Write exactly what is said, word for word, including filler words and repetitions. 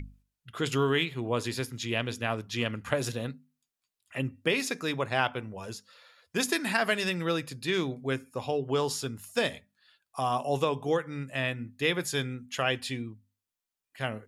Chris Drury, who was the assistant G M, is now the G M and president. And basically what happened was this didn't have anything really to do with the whole Wilson thing. Uh, although Gorton and Davidson tried to kind of